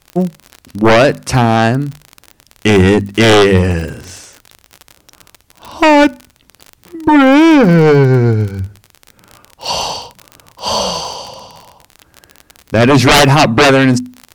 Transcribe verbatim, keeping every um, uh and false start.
what time it is. Hot bread. That is right, hot brethren and